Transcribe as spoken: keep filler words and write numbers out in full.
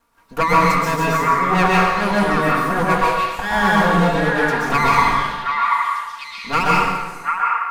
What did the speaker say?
God's